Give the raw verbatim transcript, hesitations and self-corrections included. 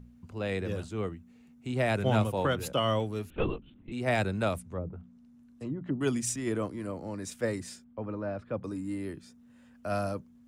played at yeah. Missouri. He had Former enough over prep there. Star over at Phillips. He had enough, brother. And you could really see it on, you know, on his face over the last couple of years. Uh,